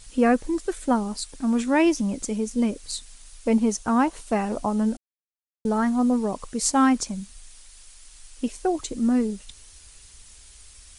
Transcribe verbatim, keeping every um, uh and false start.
He opened the flask and was raising it to his lips, when his eye fell on an lying on the rock beside him. He thought it moved.